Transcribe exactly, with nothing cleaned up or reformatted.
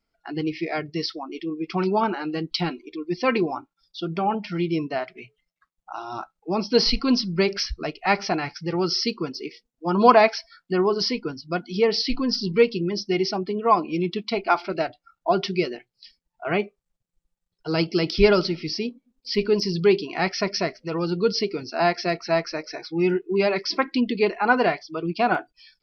and then if you add this one, it will be twenty-one, and then ten, it will be thirty-one. So don't read in that way. Uh, once the sequence breaks, like x and x, there was a sequence. If one more x, there was a sequence, but here sequence is breaking means there is something wrong. You need to take after that altogether. Alright, like like here also, if you see, sequence is breaking, x x x, there was a good sequence, x x x x x, we we are expecting to get another x, but we cannot.